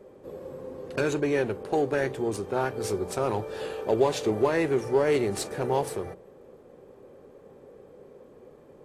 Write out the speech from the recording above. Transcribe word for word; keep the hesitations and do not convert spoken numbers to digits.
As I began to pull back towards the darkness of the tunnel, I watched a wave of radiance come off them.